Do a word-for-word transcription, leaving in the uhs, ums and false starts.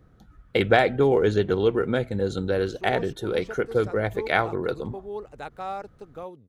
A backdoor is a deliberate mechanism that is added to a cryptographic algorithm.